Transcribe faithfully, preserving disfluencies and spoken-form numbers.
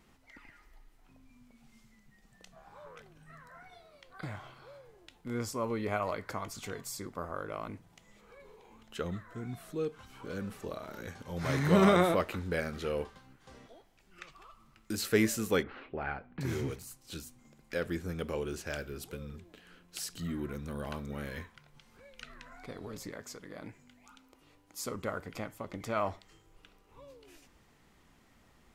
This level you had to like concentrate super hard on. Jump and flip and fly. Oh my god, fucking Banjo. His face is like flat too. It's just everything about his head has been skewed in the wrong way. Okay, where's the exit again? It's so dark I can't fucking tell.